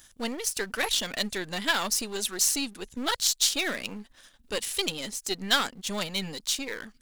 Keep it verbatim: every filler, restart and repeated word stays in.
When Mister Gresham entered the house he was received with much cheering, but Phineas did not join in the cheer.